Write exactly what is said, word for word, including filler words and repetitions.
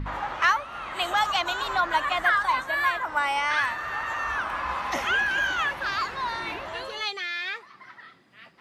เอ้าในเมื่อแกไม่มีนมแล้วแกจะใส่เสื้อในทำไมอ่ะ